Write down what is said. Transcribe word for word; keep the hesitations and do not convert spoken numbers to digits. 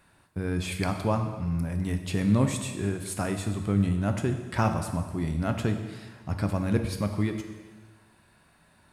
światła, nie ciemność, wstaje się zupełnie inaczej, kawa smakuje inaczej, a kawa najlepiej smakuje